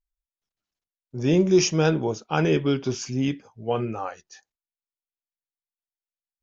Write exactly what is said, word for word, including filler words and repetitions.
The Englishman was unable to sleep one night.